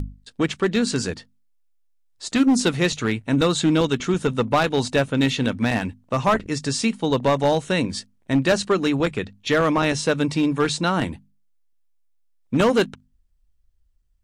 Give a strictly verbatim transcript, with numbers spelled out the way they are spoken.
which produces it. Students of history and those who know the truth of the Bible's definition of man, the heart is deceitful above all things, and desperately wicked, Jeremiah seventeen verse nine. Know that